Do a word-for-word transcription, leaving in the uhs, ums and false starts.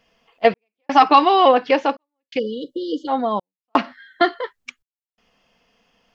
É porque eu só como aqui eu só como tilápia e salmão.